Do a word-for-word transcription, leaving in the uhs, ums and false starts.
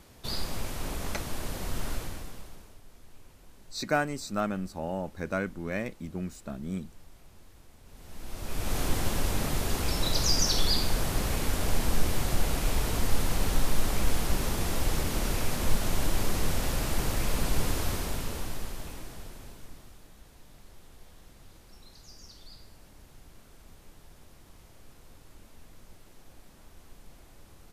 시간이 지나면서 배달부의 이동수단이